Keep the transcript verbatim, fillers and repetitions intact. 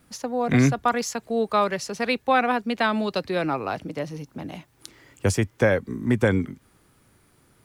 vuodessa, mm. parissa kuukaudessa. Se riippuu aina vähän, että mitään muuta työn alla, että miten se sitten menee. Ja sitten miten